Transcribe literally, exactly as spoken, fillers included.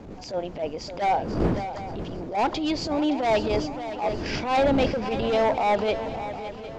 Sony Vegas does. If you want to use Sony Vegas, I'll try to make a video of it